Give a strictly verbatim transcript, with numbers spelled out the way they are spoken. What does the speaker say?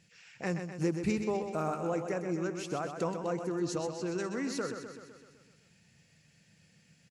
And the people uh, like Debbie Lipstadt don't like the results of their research.